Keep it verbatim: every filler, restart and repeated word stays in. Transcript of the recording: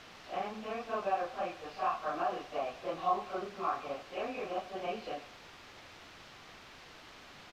And there's no better place to shop for Mother's Day than Whole Foods Market. They're your destination.